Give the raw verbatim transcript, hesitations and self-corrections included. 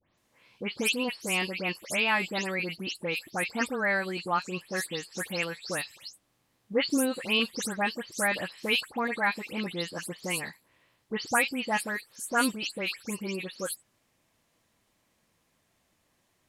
is taking a stand against A I-generated deepfakes by temporarily blocking searches for Taylor Swift. This move aims to prevent the spread of fake pornographic images of the singer. Despite these efforts, some deepfakes continue to slip